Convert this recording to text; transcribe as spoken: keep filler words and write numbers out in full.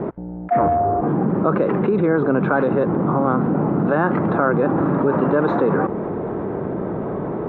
Okay, Pete here is going to try to hit, hold on, that target with the Devastator.